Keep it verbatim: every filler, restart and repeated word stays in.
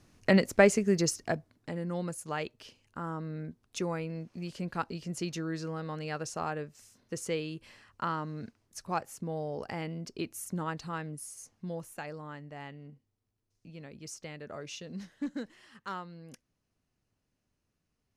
and it's basically just a, an enormous lake. Um, join you can you can see Jerusalem on the other side of the sea. Um, it's quite small, and it's nine times more saline than, you know, your standard ocean. um,